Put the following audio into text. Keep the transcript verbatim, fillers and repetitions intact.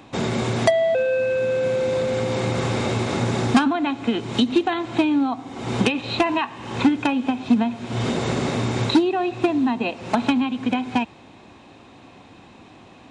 まもなくいちばん線を列車が通過いたします。黄色い線までお下がりください。